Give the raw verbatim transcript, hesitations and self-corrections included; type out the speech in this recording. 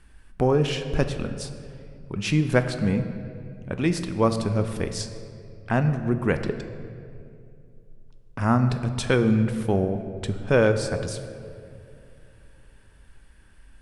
Boyish petulance. When she vexed me, at least it was to her face, and regretted, and atoned for to her satisfaction.